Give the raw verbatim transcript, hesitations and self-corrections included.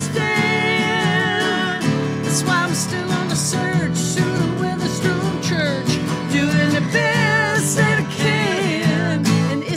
stand. That's why I'm still on the search, soon with a strong church, doing the best that I can.